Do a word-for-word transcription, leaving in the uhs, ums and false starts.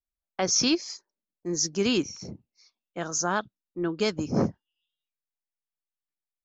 Asif nezger-it, iɣẓer nugad-it.